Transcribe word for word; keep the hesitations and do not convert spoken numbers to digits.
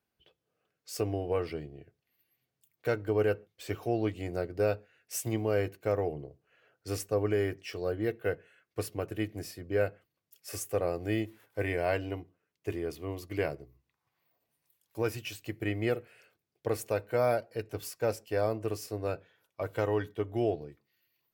самоуважение. Как говорят психологи, иногда снимает корону, заставляет человека посмотреть на себя со стороны реальным трезвым взглядом. Классический пример простака – это в сказке Андерсена «А король-то голый».